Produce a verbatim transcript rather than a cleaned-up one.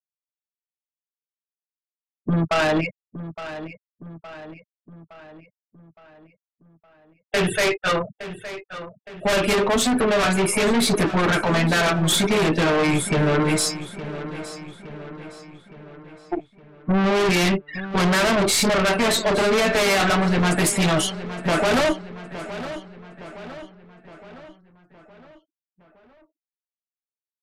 Vale, vale, vale, vale, vale, vale. Perfecto, perfecto. Cualquier cosa tú me vas diciendo y si te puedo recomendar algún sitio yo te lo voy diciendo, Luis. Muy bien, pues nada, muchísimas gracias. Otro día te hablamos de más destinos, ¿de acuerdo?